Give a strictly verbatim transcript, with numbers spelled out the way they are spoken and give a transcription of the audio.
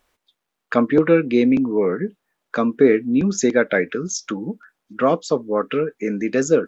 Computer Gaming World compared new Sega titles to "drops of water in the desert".